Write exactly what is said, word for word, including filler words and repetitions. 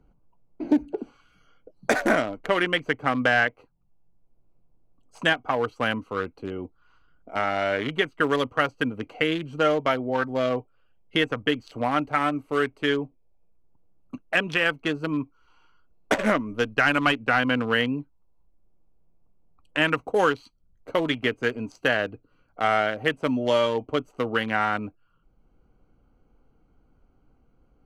Cody makes a comeback. Snap power slam for a two. Uh, he gets Gorilla pressed into the cage, though, by Wardlow. He hits a big swanton for a two. M J F gives him the Dynamite Diamond ring. And, of course, Cody gets it instead. Uh, hits him low, puts the ring on.